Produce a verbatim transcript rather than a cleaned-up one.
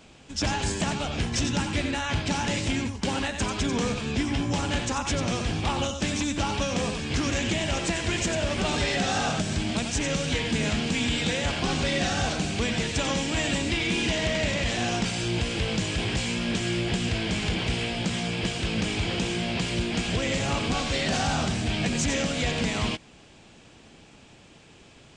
She's like a narcotic. You wanna talk to her, you wanna torture her. All the things you thought for her, couldn't get her temperature. Pump it up until you can feel it. Pump it up when you don't really need it. Well, pump it up until you can.